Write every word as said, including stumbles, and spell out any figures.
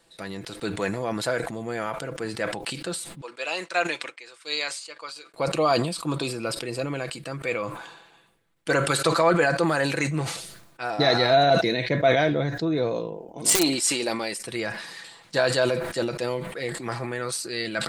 España. Entonces, pues bueno, vamos a ver cómo me va, pero pues de a poquitos volver a adentrarme, porque eso fue hace ya cos- cuatro años, como tú dices, la experiencia no me la quitan, pero, pero pues toca volver a tomar el ritmo. Ya, a- a- ya tienes que pagar los estudios o no. sí, sí, la maestría. Ya, ya la, ya la tengo eh, más o menos eh, la